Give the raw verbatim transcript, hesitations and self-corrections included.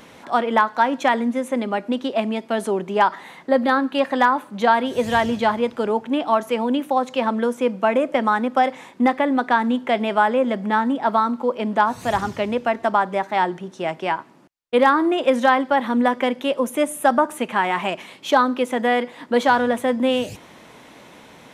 और इलाकाई चैलेंजेस से निपटने की अहमियत पर जोर दिया। लबनान के खिलाफ जारी इजरायली जाहिरियत को रोकने और सेहोनी फौज के हमलों से बड़े पैमाने पर नकल मकानी करने वाले लबनानी अवाम को इमदाद फराहम करने पर तबादला ख्याल भी किया गया। ईरान ने इजराइल पर हमला करके उसे सबक सिखाया है। शाम के सदर बशार अल असद ने